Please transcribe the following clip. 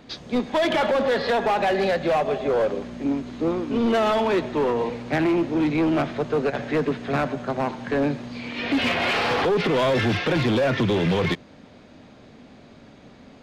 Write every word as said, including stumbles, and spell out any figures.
O que foi que aconteceu com a galinha de ovos de ouro? Não soube. Não, Heitor. Ela engoliu uma fotografia do Flávio Cavalcante. Outro alvo predileto do humor de